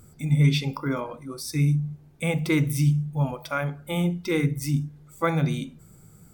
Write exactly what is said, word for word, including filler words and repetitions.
in Haitian Creole, you'll say interdit one more time. Interdit. Finally,